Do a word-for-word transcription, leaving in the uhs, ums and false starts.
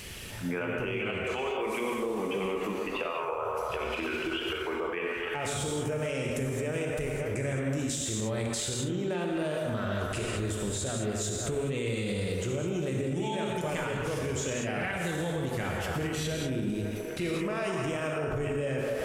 Grazie, grazie a voi, buongiorno, buongiorno a tutti, ciao, siamo ci del giusto per voi, va bene? Assolutamente, ovviamente grandissimo ex Milan, ma anche responsabile del settore giovanile del Milan, quando proprio sei grande uomo di calcio. Brescianini, che ormai diamo per